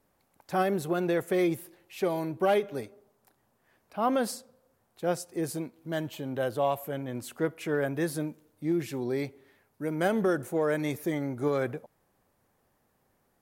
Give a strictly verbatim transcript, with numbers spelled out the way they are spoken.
times when their faith shone brightly. Thomas just isn't mentioned as often in Scripture and isn't usually remembered for anything good.